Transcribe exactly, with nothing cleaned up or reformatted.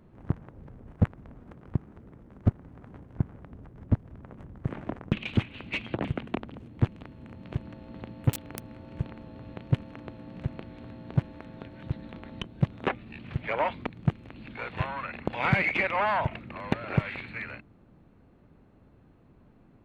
Hello? Good morning. Well, how you getting along?